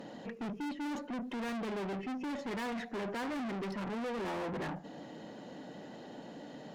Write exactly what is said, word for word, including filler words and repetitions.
El tecnicismo estructural del edificio será explotado en el desarrollo de la obra.